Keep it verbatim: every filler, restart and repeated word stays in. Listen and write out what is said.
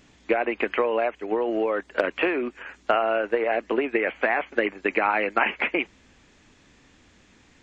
got in control after World War Two, uh, they, I believe they assassinated the guy in nineteen